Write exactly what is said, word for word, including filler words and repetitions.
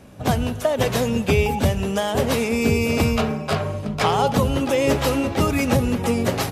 Antaragange ನನ್ನಾರೇ Agumbe ತುಂತುರಿನಂತೆ